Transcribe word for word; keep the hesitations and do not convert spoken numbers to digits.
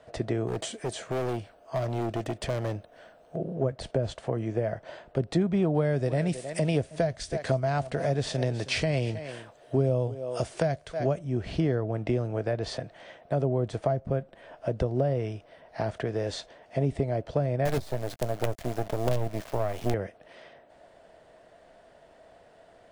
to do. It's it's really on you to determine what's best for you there. But do be aware that any any effects that come after Edison in the chain will affect what you hear when dealing with Edison. In other words, if I put a delay after this, anything I play in Edison is going to go through the delay before I hear it.